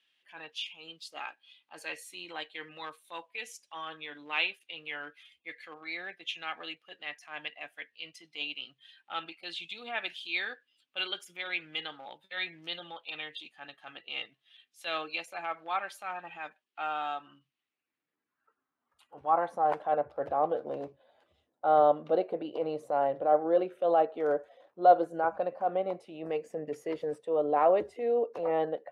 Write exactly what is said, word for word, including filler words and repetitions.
kind of change that as I see like you're more focused on your life and your your career, that you're not really putting that time and effort into dating, um, because you do have it here, but it looks very minimal, very minimal energy kind of coming in. So yes, I have water sign. I have um, a water sign kind of predominantly, um, but it could be any sign. But I really feel like your love is not going to come in until you make some decisions to allow it to, and